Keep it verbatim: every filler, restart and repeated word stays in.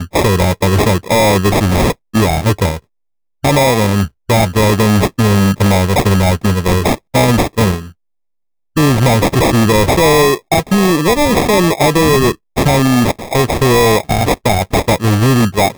showed up, I was like, oh, this is, yeah, okay. I'm all in. Rob Dragons in the Marvel Cinematic Universe on screen. It was nice to see this. So, Aki, what are some other Chinese cultural aspects that were really brought